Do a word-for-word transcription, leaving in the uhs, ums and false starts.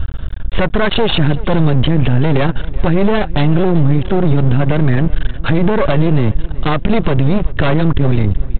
सतराशे शहात्तर मध्ये झालेल्या पहिल्या अँग्लो म्हैसूर युद्धादरम्यान हैदर अलीने आपली पदवी कायम ठेवली.